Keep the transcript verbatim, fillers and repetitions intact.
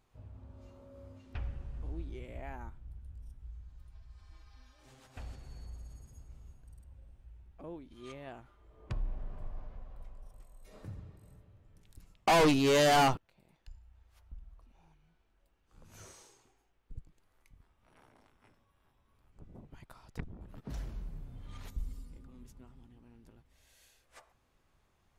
Oh yeah. Oh yeah. Oh yeah. Okay. Come on. Oh my god. Okay, come on, bismillahirrahmanirrahim.